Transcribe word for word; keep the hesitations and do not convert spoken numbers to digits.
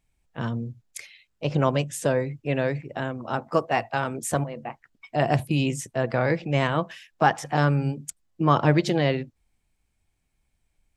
um, economics. So, you know, um, I've got that um, somewhere back a, a few years ago now, but um, my, I originated